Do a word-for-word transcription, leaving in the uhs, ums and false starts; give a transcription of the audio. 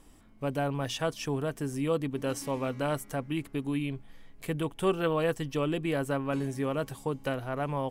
و در مشهد شهرت زیادی به دست آورده است تبریک بگوییم که دکتر روایت جالبی از اولین زیارت خود در حرم آقا